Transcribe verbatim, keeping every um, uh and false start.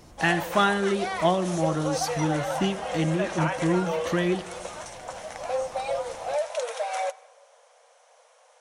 And finally, all models will receive a new improved trail